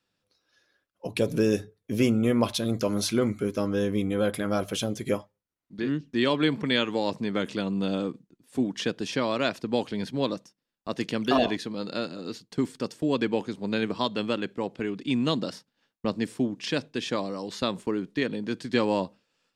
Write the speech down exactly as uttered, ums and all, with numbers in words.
Och att vi vinner ju matchen inte av en slump, utan vi vinner ju verkligen välförtjänt, tycker jag. Det, det jag blev imponerad var att ni verkligen uh, fortsätter köra efter baklängesmålet. Att det kan bli ja. liksom en, uh, så tufft att få det baklängesmålet när ni hade en väldigt bra period innan dess. Men att ni fortsätter köra och sen får utdelning. Det tyckte jag var